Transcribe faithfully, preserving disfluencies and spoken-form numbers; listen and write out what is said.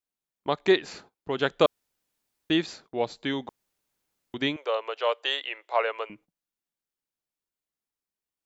Markets projected Conservatives was still holding the majority in Parliament.